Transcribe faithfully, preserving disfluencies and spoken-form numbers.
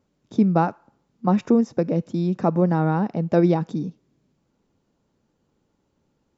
Kimbap Mushroom Spaghetti Carbonara and Teriyaki